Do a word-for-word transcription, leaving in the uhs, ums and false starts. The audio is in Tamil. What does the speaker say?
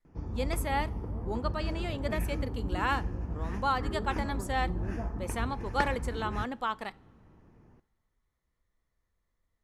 என்ன சார், உங்க பையனையும் இங்க தான் சேர்த்திருக்கீங்களா? ரொம்ப அதிக கட்டணம் சார். பேசாம புகார் அளிச்சிடலாமான்னு பாக்குறேன்.